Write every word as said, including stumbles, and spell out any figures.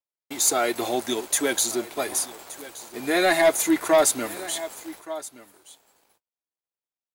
each side to hold the two X's in place. And then I have three cross members.